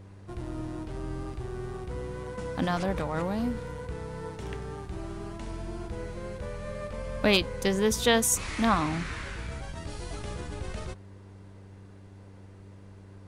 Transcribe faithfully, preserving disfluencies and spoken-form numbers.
Another doorway? Wait, does this just... No.